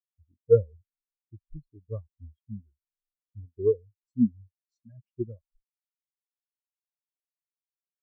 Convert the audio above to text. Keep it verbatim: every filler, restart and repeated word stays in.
As he fell, his pistol dropped from his finger, and the girl, seeing, snatched it up.